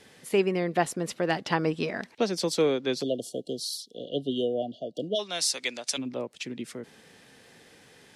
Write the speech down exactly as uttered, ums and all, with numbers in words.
saving their investments for that time of year. Plus, it's also, there's a lot of focus uh, every year on health and wellness. Again, that's another opportunity for